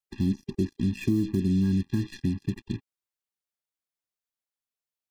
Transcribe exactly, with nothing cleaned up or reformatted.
transportation, and manufacturing sectors.